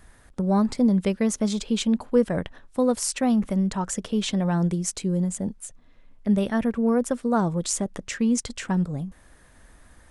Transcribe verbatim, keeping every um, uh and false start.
The wanton and vigorous vegetation quivered, full of strength and intoxication around these two innocents, and they uttered words of love which set the trees to trembling.